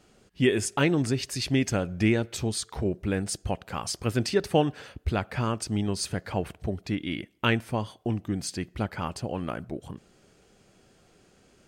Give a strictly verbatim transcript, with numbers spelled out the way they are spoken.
Hier ist einundsechzig Meter, der T U S Koblenz Podcast, präsentiert von plakat verkauft punkt de. Einfach und günstig Plakate online buchen.